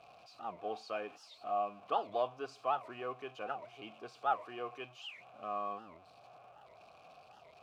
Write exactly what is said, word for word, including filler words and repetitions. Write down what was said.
on both sides. Um, don't love this spot for Jokic. I don't hate this spot for Jokic. Um,